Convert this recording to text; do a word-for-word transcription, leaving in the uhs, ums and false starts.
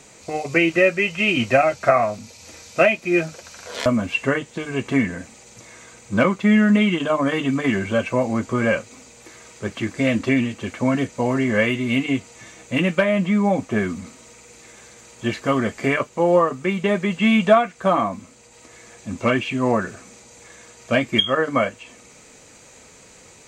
for B W G dot com. Thank you. Coming straight through the tuner. No tuner needed on eighty meters, that's what we put up. But you can tune it to twenty, forty, or eighty, any, any band you want to. Just go to K F four B W G dot com and place your order. Thank you very much.